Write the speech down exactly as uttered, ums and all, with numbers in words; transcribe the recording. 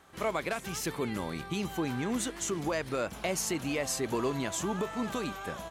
Prova gratis con noi. Info in news sul web s d s bologna sub punto it.